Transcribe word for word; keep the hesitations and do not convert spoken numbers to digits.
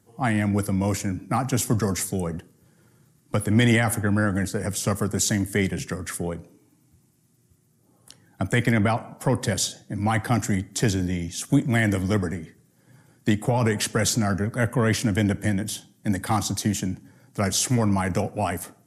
I am with emotion, not just for George Floyd, but the many African Americans that have suffered the same fate as George Floyd. I'm thinking about protests in my country, 'tis of thee, sweet land of liberty, the equality expressed in our Declaration of Independence and the Constitution that I've sworn my adult life